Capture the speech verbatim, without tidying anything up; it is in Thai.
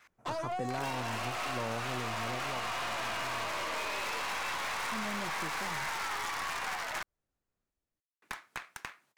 อะคาเปลล่าร้องอะไรอย่างเงี้ยแล้วทำไมเน็ตติดอ่ะ